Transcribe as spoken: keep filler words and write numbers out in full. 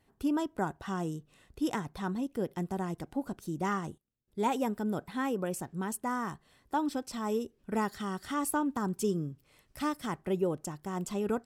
ที่ไม่ปลอดภัยที่อาจทำให้เกิดอันตรายกับผู้ขับขี่ได้และยังกำหนดให้บริษัท Mazda ต้องชดใช้ราคาค่าซ่อมตามจริงค่าขาดประโยชน์จากการใช้รถ